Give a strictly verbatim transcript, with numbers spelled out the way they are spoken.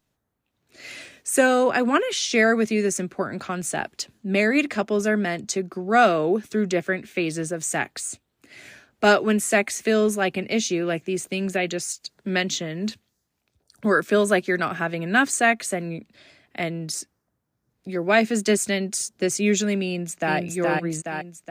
So I want to share with you this important concept. Married couples are meant to grow through different phases of sex. But when sex feels like an issue, like these things I just mentioned, or it feels like you're not having enough sex and and your wife is distant, this usually means that you're that,